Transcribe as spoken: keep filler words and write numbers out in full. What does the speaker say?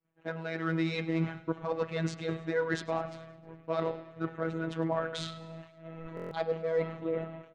And later in the evening, Republicans give their response rebuttal to the president's remarks. I've been very clear.